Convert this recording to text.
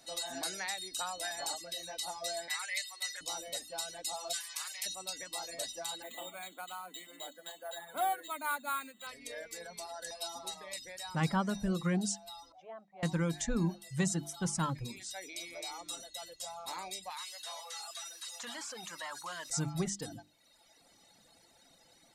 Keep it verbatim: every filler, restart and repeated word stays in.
मन में दिखावे सामने न खावे काले पलों से बाले बच्चा न खावे काले पलों से बाले बच्चा न खावे सदा शिव मत में करे और बड़ा दान चाहिए फिर मारेगा Like other pilgrims, Pedro too visits the sadhus. To listen to their words of wisdom,